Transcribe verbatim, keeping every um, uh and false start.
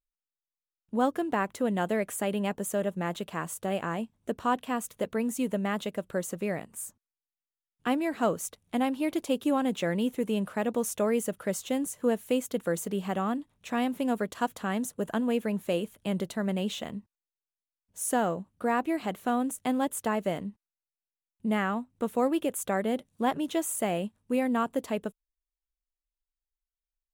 Welcome back to another exciting episode of Magicast dot A I, the podcast that brings you the magic of perseverance. I'm your host, and I'm here to take you on a journey through the incredible stories of Christians who have faced adversity head-on, triumphing over tough times with unwavering faith and determination. So, grab your headphones and let's dive in. Now, before we get started, let me just say, we are not the type of